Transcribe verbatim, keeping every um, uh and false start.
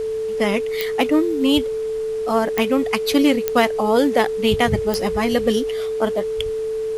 that I don't need or I don't actually require all the data that was available or that